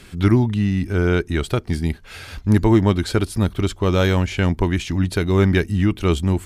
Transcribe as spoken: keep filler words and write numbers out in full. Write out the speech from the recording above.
Drugi e, i ostatni z nich, Niepokój młodych serc, na który składają się powieści Ulica Gołębia i Jutro znów